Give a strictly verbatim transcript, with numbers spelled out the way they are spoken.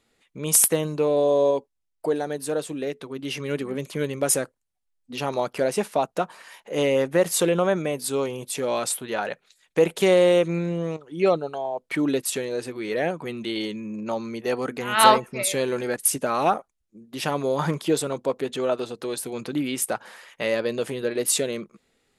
mi stendo quella mezz'ora sul letto, quei dieci minuti, quei venti minuti in base a, diciamo, a che ora si è fatta, e verso le nove e mezzo inizio a studiare. Perché mh, io non ho più lezioni da seguire, quindi non mi devo Ah, organizzare in ok. funzione dell'università. Diciamo, anch'io sono un po' più agevolato sotto questo punto di vista, e avendo finito le lezioni